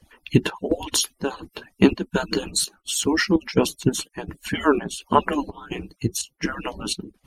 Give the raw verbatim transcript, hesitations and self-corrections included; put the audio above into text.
It holds that independence, social justice and fairness underline its journalism.